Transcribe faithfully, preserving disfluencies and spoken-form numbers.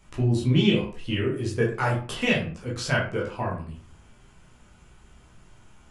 pulls me up here is that I can't accept that harmony.